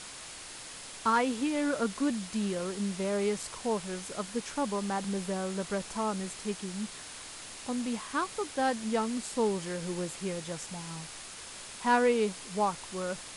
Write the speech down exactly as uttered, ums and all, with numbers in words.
I hear a good deal in various quarters of the trouble Mademoiselle Le Breton is taking on behalf of that young soldier who was here just now, Harry Warkworth.